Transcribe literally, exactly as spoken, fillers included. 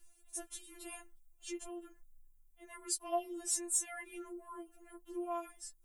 It's up to you, Dan, she told him, and there was all the sincerity in the world in her blue eyes.